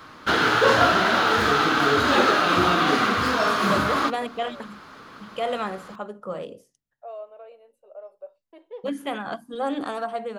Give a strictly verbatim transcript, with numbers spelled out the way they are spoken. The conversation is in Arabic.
المفروض بقى نتكلم نتكلم عن الصحاب الكويس. اه انا رايي ننسى القرف ده. بص انا اصلا انا بحب